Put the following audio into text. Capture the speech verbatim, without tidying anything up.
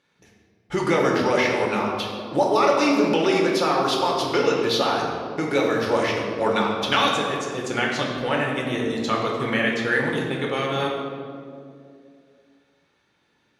Who governs Russia or not? Why do we even believe it's our responsibility to decide who governs Russia or not? No, it's, a, it's, it's an excellent point. And again, you, you talk about humanitarian when you think about uh,